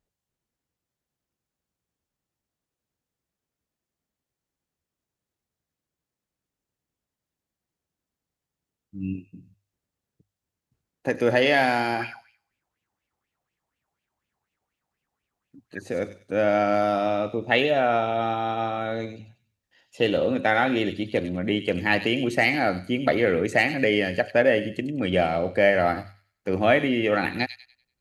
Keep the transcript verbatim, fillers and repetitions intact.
Ừ. Thì tôi thấy à, sự- ờ, tôi thấy ờ, xe lửa người ta nói ghi là chỉ chừng mà đi chừng hai tiếng buổi sáng, là chuyến bảy giờ rưỡi sáng nó đi là chắc tới đây chứ chín mười giờ ok rồi, từ Huế đi vô Đà Nẵng á.